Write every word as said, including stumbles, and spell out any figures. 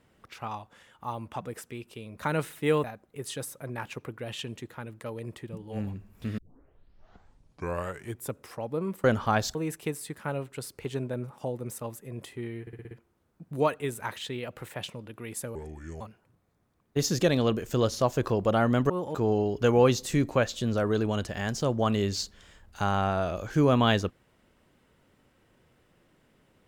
trial, um, public speaking, kind of feel that it's just a natural progression to kind of go into the law. Mm-hmm. Right. It's a problem for in high school these kids to kind of just pigeonhole themselves into what is actually a professional degree. So on. This is getting a little bit philosophical, but I remember in school there were always two questions I really wanted to answer. One is, uh, who am I as a